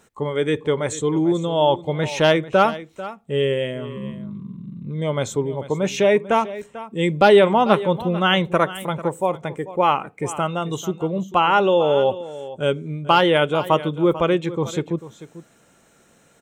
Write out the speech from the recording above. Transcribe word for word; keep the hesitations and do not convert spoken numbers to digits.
come vedete ho messo l'uno come scelta, e, mi ho messo l'uno come scelta. Il Bayern Monaco contro un Eintracht Francoforte, anche qua che sta andando su come un palo. eh, Bayern ha già fatto due pareggi consecutivi